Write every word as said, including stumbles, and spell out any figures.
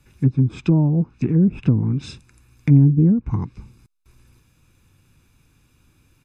is install the air stones and the air pump.